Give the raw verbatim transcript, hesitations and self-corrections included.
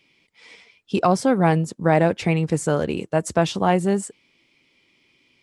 He also runs Rideout Training Facility that specializes